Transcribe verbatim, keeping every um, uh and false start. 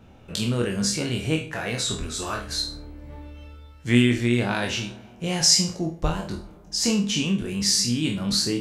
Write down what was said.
A ignorância lhe recaia sobre os olhos. Vive e age, é assim culpado, sentindo em si não ser